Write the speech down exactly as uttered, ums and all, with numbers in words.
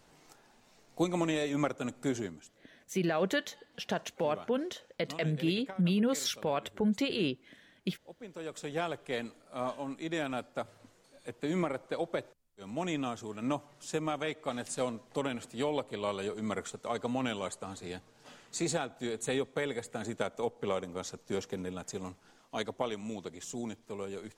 Kuinka moni ei ymmärtänyt kysymystä? Sie lautet stadtsportbund at m g dash sport punkt d e. Opintojakson jälkeen on ideana, että, että ymmärrätte opettajien moninaisuuden. No, se mä veikkaan, että se on todennäköisesti jollakin lailla jo ymmärryksessä, että aika monenlaistahan siihen sisältyy. Että se ei ole pelkästään sitä, että oppilaiden kanssa työskennellään, että siellä on aika paljon muutakin suunnittelua ja yhteistyötä.